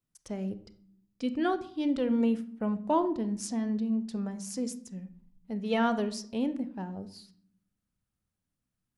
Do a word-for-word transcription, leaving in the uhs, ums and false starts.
state did not hinder me from condescending to my sister and the others in the house.